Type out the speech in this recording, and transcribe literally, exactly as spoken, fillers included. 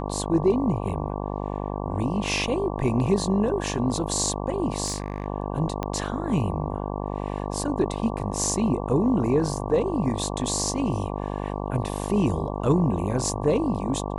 shifts within him, reshaping his notions of space and time, so that he can see only as they used to see, and feel only as they used